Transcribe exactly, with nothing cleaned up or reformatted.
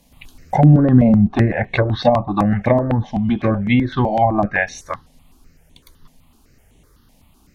Comunemente è causato da un trauma subito al viso o alla testa.